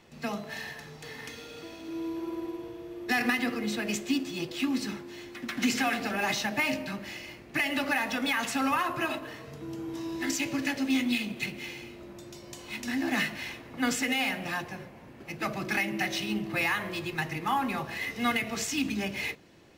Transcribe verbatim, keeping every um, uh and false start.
L'armadio con i suoi vestiti è chiuso. Di solito lo lascia aperto. Prendo coraggio, mi alzo, lo apro. Non si è portato via niente. Ma allora non se n'è andato. E dopo trentacinque anni di matrimonio non è possibile.